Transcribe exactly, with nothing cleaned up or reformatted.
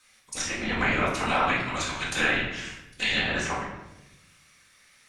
Sí, que yo me he ido a otro lado y no me has encontrado ahí. Y ya eres Raúl.